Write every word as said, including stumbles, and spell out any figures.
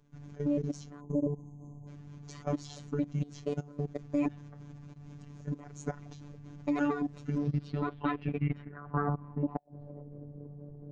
Just for detail a little bit there. And that's that. And now, really feel if I can